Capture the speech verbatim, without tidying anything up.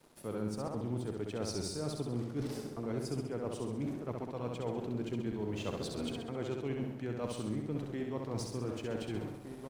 Diferența contribuție P C A S S, astfel încât angajații nu pierd absolut nimic raportat la ce au avut în decembrie două mii șaptesprezece. Angajatorii nu pierd absolut nimic pentru că ei doar transferă ceea ce